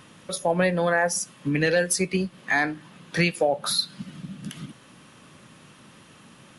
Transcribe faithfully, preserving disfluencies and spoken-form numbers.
It was formerly known as Mineral City and Three Forks.